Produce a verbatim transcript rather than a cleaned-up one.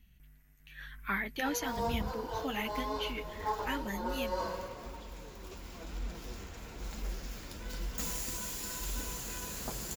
而雕像的面部后来根据阿文涅